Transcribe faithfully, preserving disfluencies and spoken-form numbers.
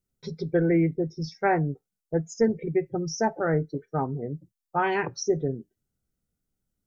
to believe that his friend had simply become separated from him by accident.